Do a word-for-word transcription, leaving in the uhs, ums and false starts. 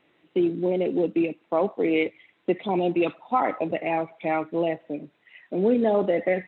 see when it would be appropriate to come and be a part of the A L S-C A L S lesson. And we know that that's